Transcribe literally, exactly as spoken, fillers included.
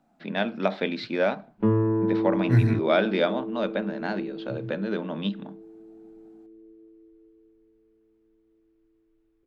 Al final, la felicidad, de forma individual, uh-huh. digamos, no depende de nadie, o sea, depende de uno mismo.